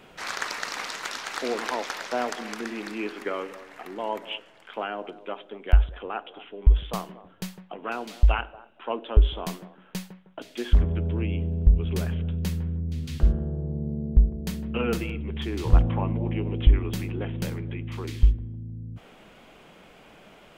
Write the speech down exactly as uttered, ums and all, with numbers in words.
Four and a half thousand million years ago, a large cloud of dust and gas collapsed to form the sun. Around that proto-sun, a disk of debris was left. Early material, that primordial material, has been left there in deep freeze.